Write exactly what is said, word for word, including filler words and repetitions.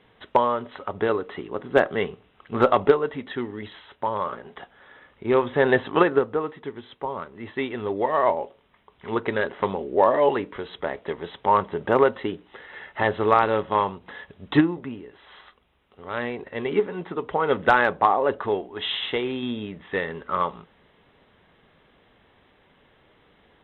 responsibility. What does that mean? The ability to respond. You know what I'm saying? It's really the ability to respond. You see, in the world, looking at it from a worldly perspective, responsibility has a lot of um, dubious, right? And even to the point of diabolical shades and um,